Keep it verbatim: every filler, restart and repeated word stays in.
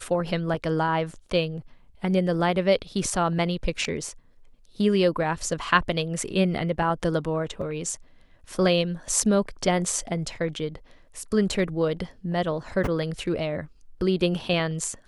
for him like a live thing, and in the light of it he saw many pictures, heliographs of happenings in and about the laboratories. Flame, smoke dense and turgid, splintered wood, metal hurtling through air, bleeding hands,